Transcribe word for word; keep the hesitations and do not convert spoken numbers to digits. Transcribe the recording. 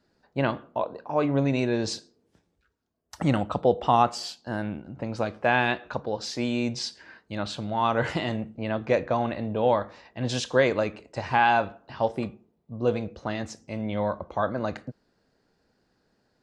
you know, all, all you really need is, you know, a couple of pots and things like that, a couple of seeds, you know, some water, and, you know, get going indoor. And it's just great, like, to have healthy living plants in your apartment. Like,